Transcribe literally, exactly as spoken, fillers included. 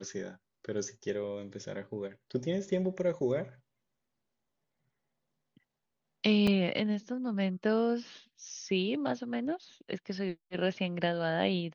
universidad, pero sí quiero empezar a jugar. ¿Tú tienes tiempo para jugar? Eh, en estos momentos, sí, más o menos. Es que soy recién graduada y